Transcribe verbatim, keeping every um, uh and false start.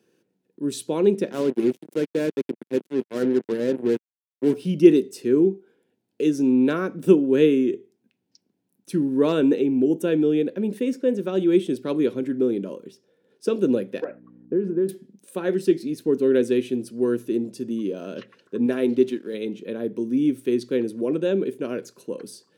responding to allegations like that that could potentially harm your brand with, well, he did it too, is not the way to run a multi-million... I mean, FaZe Clan's evaluation is probably one hundred million dollars. Something like that. Right. There's there's five or six esports organizations worth into the uh, the nine-digit range, and I believe FaZe Clan is one of them. If not, it's close.